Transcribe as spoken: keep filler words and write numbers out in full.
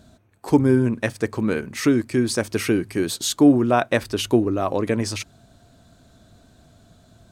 kommun efter kommun, sjukhus efter sjukhus, skola efter skola, organisation